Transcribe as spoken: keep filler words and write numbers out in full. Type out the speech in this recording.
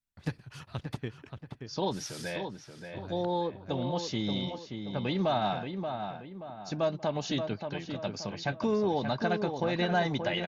みたいな、あって、あって。そうですよね。そうですよね。こう、でももし、多分今、今、一番楽しい時というか、多分そのひゃくをなかなか超えれないみたい